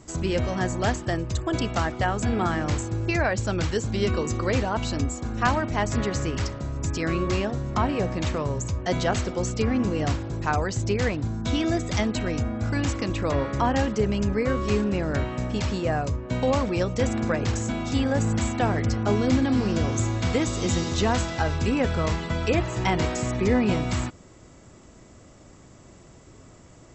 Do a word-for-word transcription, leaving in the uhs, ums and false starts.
This vehicle has less than twenty-five thousand miles. Here are some of this vehicle's great options: power passenger seat, steering wheel audio controls, adjustable steering wheel, power steering, keyless entry, cruise control, auto dimming rear view mirror, P P O, four-wheel disc brakes, keyless start, aluminum wheels. This isn't just a vehicle, it's an experience.